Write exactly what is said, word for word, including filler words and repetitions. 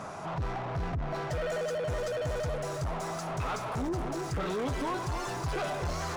Aku perlu